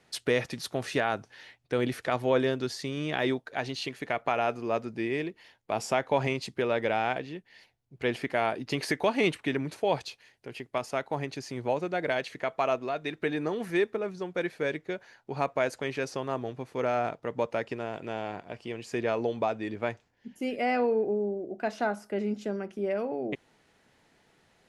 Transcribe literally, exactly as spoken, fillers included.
esperto e desconfiado. Então ele ficava olhando assim, aí o, a gente tinha que ficar parado do lado dele, passar a corrente pela grade, pra ele ficar. E tinha que ser corrente, porque ele é muito forte. Então tinha que passar a corrente assim em volta da grade, ficar parado do lado dele, pra ele não ver pela visão periférica o rapaz com a injeção na mão pra furar, para botar aqui na, na aqui onde seria a lombar dele, vai. Sim, é o, o, o cachaço que a gente chama aqui, é o.